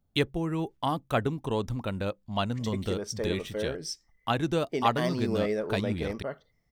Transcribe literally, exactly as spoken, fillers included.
എപ്പോഴോ ആ കടും ക്രോധം കണ്ട് മനംനൊന്ത് ദ്വേഷിച്ച് അരുത് അടങ്ങുകെന്ന് കൈ ഉയർത്തി.